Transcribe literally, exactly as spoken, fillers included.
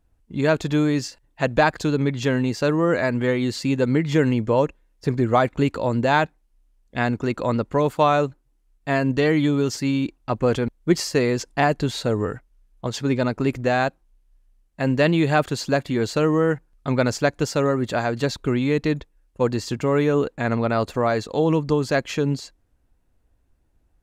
you have to do is head back to the Midjourney server, and where you see the Midjourney bot, simply right click on that and click on the profile, and there you will see a button which says add to server. I'm simply gonna click that, and then you have to select your server. I'm gonna select the server which I have just created for this tutorial, and I'm gonna authorize all of those actions.